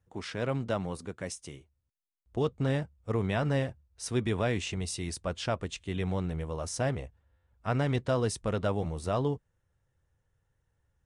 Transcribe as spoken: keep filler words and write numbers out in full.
акушером до мозга костей. Потная, румяная, с выбивающимися из-под шапочки лимонными волосами, она металась по родовому залу,